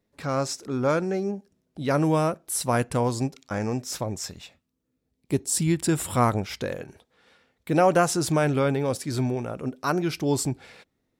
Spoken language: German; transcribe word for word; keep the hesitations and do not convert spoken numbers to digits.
Cast Learning Januar zweitausendeinundzwanzig. Gezielte Fragen stellen. Genau das ist mein Learning aus diesem Monat und angestoßen